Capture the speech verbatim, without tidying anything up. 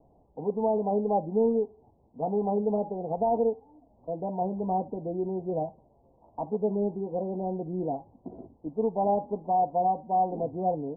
ඔබතුමාගේ මහින්ද මහත් දිනෙන්නේ ගමේ මහින්ද මහත්තයා ගැන කතා කරේ. දැන් මහින්ද මහත්තයා දෙවියනේ කියලා අපිට මේ ටික කරගෙන යන්න දීලා ඉතුරු පළාත් පළාත් පාලන මැතිවරණේ